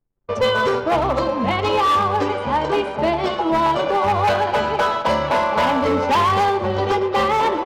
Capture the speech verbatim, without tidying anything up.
Oh, many hours had we spent while boy, and in childhood and manhood